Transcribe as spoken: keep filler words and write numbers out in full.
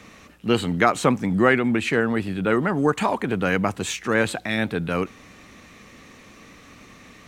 Listen, got something great I'm going to be sharing with you today. Remember, we're talking today about the stress antidote.